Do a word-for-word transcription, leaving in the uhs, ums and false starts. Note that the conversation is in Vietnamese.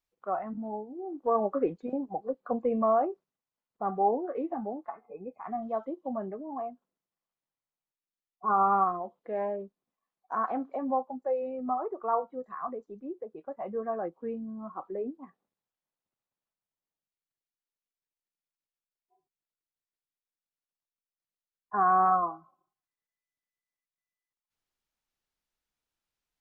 Rồi em muốn vô một cái vị trí, một cái công ty mới và muốn ý là muốn cải thiện cái khả năng giao tiếp của mình đúng không em? À, ok. À, em em vô công ty mới được lâu chưa Thảo, để chị biết để chị có thể đưa ra lời khuyên hợp lý nha. À,